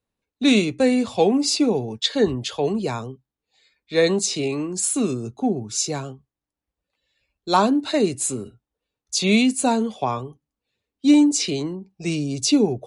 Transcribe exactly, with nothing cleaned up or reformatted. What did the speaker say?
绿杯红袖衬重阳，人情似故乡。兰佩子，菊簪黄，殷勤礼旧